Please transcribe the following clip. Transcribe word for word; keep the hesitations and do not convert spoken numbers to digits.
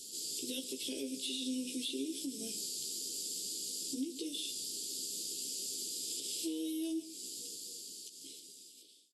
Ik dacht, ik ga eventjes een hoesje liggen, maar niet dus. Ja, ja.